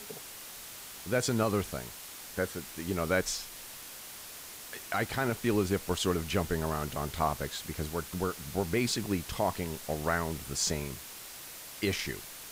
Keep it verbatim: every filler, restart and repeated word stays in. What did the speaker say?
That's another thing. That's, a, you know, that's, I kind of feel as if we're sort of jumping around on topics because we're, we're, we're basically talking around the same issue.